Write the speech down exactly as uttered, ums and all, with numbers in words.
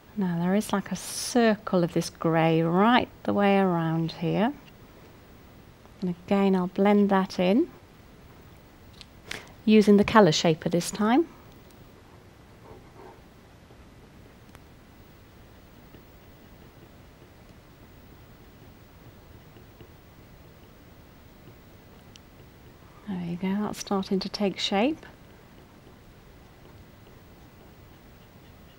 Now there is like a circle of this grey right the way around here. And again I'll blend that in, using the colour shaper this time. There you go, that's starting to take shape.